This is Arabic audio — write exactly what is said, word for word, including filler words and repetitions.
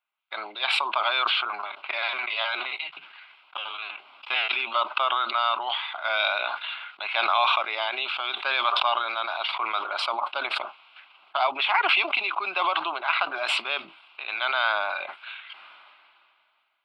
كان بيحصل تغير في المكان يعني، فبالتالي بضطر ان انا اروح آه مكان اخر يعني، فبالتالي بضطر ان انا ادخل مدرسة مختلفة. او مش عارف، يمكن يكون ده برضو من احد الاسباب ان انا